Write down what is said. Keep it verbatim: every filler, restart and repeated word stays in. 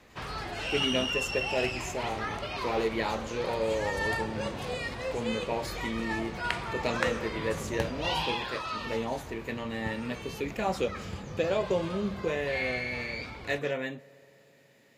Quindi non ti aspettare chissà quale viaggio con, con posti totalmente diversi dal nostro, perché, dai nostri, perché non è, non è questo il caso, però comunque è veramente